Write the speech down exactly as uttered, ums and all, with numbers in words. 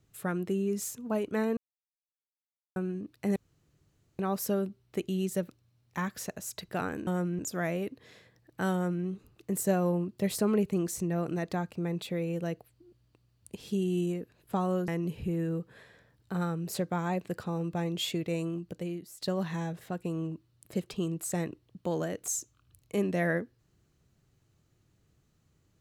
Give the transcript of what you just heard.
from these white men. Um, and, and also the ease of access to guns, right? Um, and so there's so many things to note in that documentary. Like, he follows men who um, survived the Columbine shooting, but they still have fucking fifteen cent bullets in their